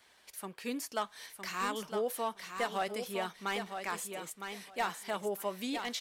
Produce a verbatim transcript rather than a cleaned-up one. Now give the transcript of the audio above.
vom Künstler vom Karl Künstler, Hofer, Karl der heute Hofer, hier mein Gast hier ist. Mein ja, Herr Hofer, wie ja.